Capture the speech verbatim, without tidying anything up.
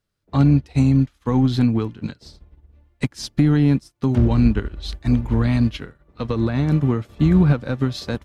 untamed frozen wilderness, experience the wonders and grandeur of a land where few have ever set